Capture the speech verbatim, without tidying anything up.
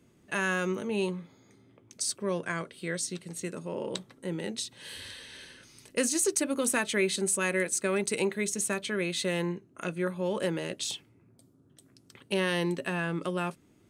Um, let me scroll out here so you can see the whole image. It's just a typical saturation slider. It's going to increase the saturation of your whole image and um, allow